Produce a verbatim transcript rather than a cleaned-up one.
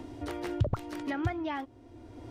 น้ำมันยาง